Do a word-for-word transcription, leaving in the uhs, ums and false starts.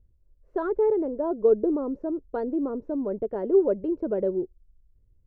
సాధారణంగా గొడ్డు మాంసం, పంది మాంసం వంటకాలు వడ్డించబడవు.